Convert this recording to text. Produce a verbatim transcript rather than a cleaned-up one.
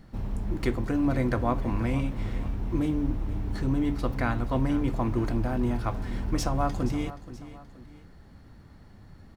เกี่ยวกับเรื่องมะเร็งแต่ว่าผมไม่ไม่คือไม่มีประสบการณ์แล้วก็ไม่มีความรู้ทางด้านนี้ครับไม่ทราบว่าคนที่